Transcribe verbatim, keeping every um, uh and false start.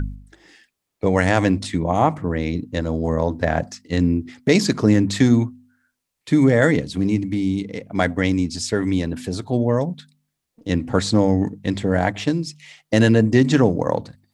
But we're having to operate in a world that in basically in two, two areas. We need to be, my brain needs to serve me in the physical world, in personal interactions, and in a digital world.